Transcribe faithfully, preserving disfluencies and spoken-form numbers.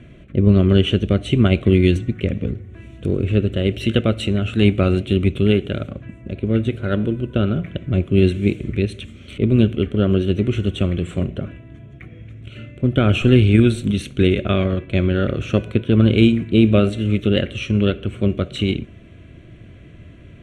এবং আমরা এর সাথে পাচ্ছি মাইক্রো ইউএসবি কেবল। তো এর সাথে টাইপ সিটা পাচ্ছি না, আসলে এই বাজেটের ভিতরে এটা একেবারে যে খারাপ বলবো তা না, মাইক্রো ইউএসবি বেস্ট। এবং এরপরে আমরা যেটা দেবো সেটা হচ্ছে আমাদের ফোনটা। ফোনটা আসলে হিউজ ডিসপ্লে আর ক্যামেরা সব ক্ষেত্রে, মানে এই এই বাজেটের ভিতরে এত সুন্দর একটা ফোন পাচ্ছি